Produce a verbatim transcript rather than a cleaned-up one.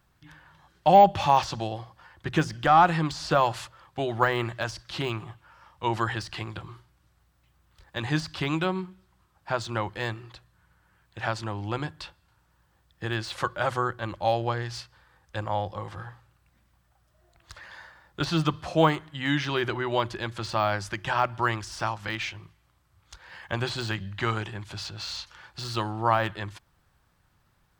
all possible because God himself will reign as king over his kingdom. And his kingdom has no end. It has no limit. It is forever and always and all over. This is the point usually that we want to emphasize, that God brings salvation. And this is a good emphasis. This is a right emphasis.